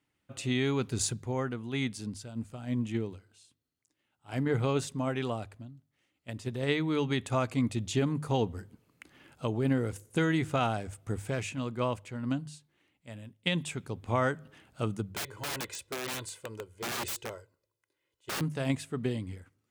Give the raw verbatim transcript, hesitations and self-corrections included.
To you with the support of Leeds and Son Fine Jewelers. I'm your host, Marty Lockman, and today we will be talking to Jim Colbert, a winner of thirty-five professional golf tournaments and an integral part of the Bighorn experience from the very start. Jim, thanks for being here.